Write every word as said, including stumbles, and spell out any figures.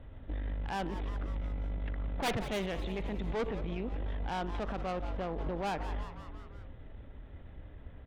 Um, it's quite a pleasure to listen to both of you um, talk about the, the work.